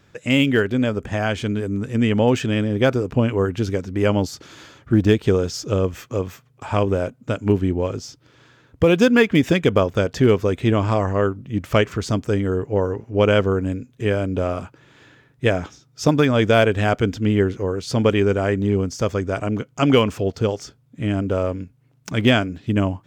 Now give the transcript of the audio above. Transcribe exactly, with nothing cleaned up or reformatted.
the anger. It didn't have the passion and, and the emotion in it. It got to the point where it just got to be almost ridiculous of of how that, that movie was. But it did make me think about that too, of like, you know, how hard you'd fight for something or, or whatever. And, and, uh, yeah, something like that had happened to me or, or somebody that I knew and stuff like that. I'm, I'm going full tilt. And, um, again, you know,